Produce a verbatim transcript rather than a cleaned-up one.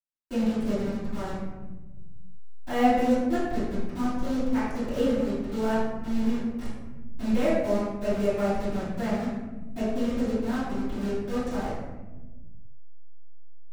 indicated time. I have been afflicted with constant attacks of avidity for the last few weeks, and therefore, by the advice of my friend, I think it would not be to live so tired.